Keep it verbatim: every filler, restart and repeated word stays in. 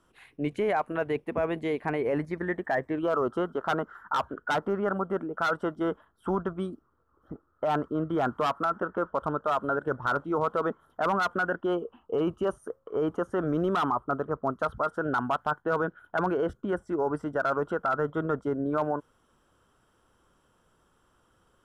নিচে আপনারা দেখতে পাবেন যে এখানে এলিজিবিলিটি ক্রাইটেরিয়া রয়েছে, যেখানে ক্রাইটেরিয়ার মধ্যে লেখা রয়েছে যে শুড বি অ্যান ইন্ডিয়ান। তো আপনাদেরকে প্রথমে তো আপনাদেরকে ভারতীয় হতে হবে এবং আপনাদেরকে এইচএস এইচএসে মিনিমাম আপনাদেরকে পঞ্চাশ পার্সেন্ট নাম্বার থাকতে হবে এবং এসটি এসসি ওবিসি যারা রয়েছে তাদের জন্য যে নিয়ম